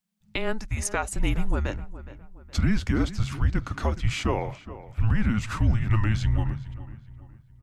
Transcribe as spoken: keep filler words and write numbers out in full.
and these fascinating women. Today's guest is Rita Kakati Shaw, and Rita is truly an amazing woman.